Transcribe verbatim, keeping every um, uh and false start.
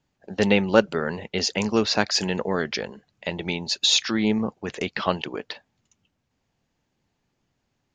The name Ledburn is Anglo-Saxon in origin, and means "stream with a conduit".